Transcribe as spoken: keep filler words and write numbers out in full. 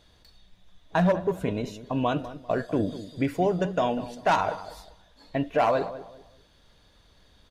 I have to finish a month or two before the term starts and travel